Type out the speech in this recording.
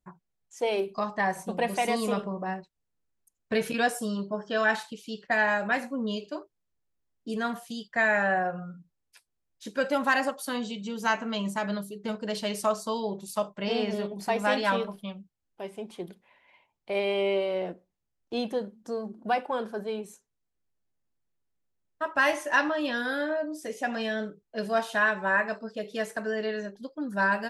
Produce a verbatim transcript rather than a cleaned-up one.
Sei. Cortar Tu assim, por prefere cima, assim? por baixo. Prefiro assim, porque eu acho que fica mais bonito e não fica. Tipo, eu tenho várias opções de, de usar também, sabe? Eu não fico- tenho que deixar ele só solto, só preso, eu Uhum, consigo faz variar um sentido. pouquinho. Faz sentido. É, E tu, tu vai quando fazer isso? Rapaz, amanhã, não sei se amanhã eu vou achar a vaga, porque aqui as cabeleireiras é tudo com vaga.